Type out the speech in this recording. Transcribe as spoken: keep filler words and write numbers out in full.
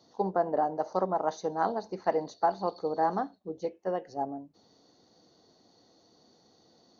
Comprendran de forma racional les diferents parts del programa objecte d'examen.